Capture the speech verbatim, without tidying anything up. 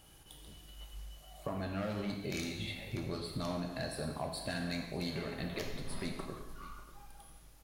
From an early age, he was known as an outstanding leader and gifted speaker.